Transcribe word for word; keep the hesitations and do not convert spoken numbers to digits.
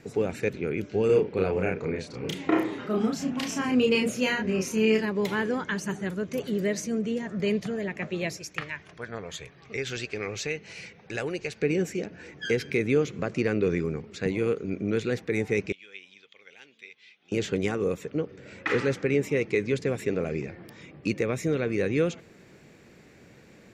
puedo hacer yo y puedo colaborar con esto, ¿no? ¿Cómo se pasa, Eminencia, de ser abogado a sacerdote y verse un día dentro de la Capilla Sixtina? Pues no lo sé, eso sí que no lo sé. La única experiencia es que Dios va tirando de uno. O sea, yo no es la experiencia de que yo he ido por delante ni he soñado hacer, no, es la experiencia de que Dios te va haciendo la vida y te va haciendo la vida Dios.